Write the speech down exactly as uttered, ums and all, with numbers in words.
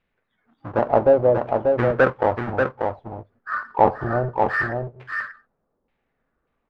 The other word, the other word, intercosmos, cosmos, cosmos, cosmos.